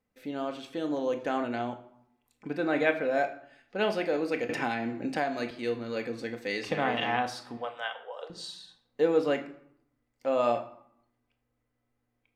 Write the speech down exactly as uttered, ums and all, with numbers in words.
You know, I was just feeling a little like down and out. But then like after that, but it was like it was like a time, and time like healed, and like it was like a phase. Can I ask when that was? It was like, uh,